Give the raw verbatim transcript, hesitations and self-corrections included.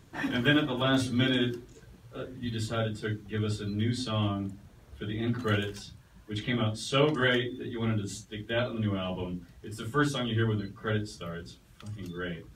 And then at the last minute, uh, you decided to give us a new song for the end credits, which came out so great that you wanted to stick that on the new album. It's the first song you hear when the credits start. It's fucking great.